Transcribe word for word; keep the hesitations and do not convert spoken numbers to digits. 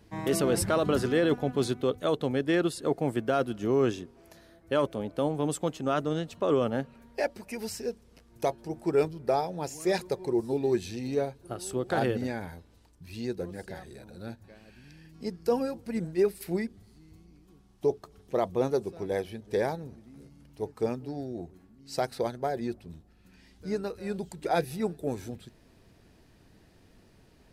Esse é o Escala Brasileira e o compositor Elton Medeiros é o convidado de hoje. Elton, então vamos continuar de onde a gente parou, né? É porque você está procurando dar uma certa cronologia à sua carreira, à minha vida, à minha carreira, né? Então eu primeiro fui para a banda do Colégio Interno, tocando saxofone barítono. E, no, e no, havia um conjunto